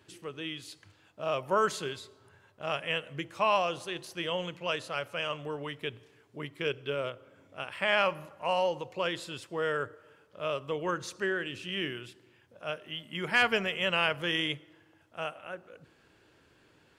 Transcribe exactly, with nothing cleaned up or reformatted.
For these uh, verses, uh, and because it's the only place I found where we could we could uh, uh, have all the places where uh, the word Spirit is used. Uh, you have in the N I V. Uh,